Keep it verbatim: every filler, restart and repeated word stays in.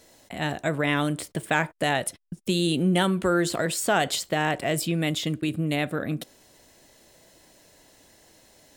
uh, around the fact that the numbers are such that, as you mentioned, we've never encountered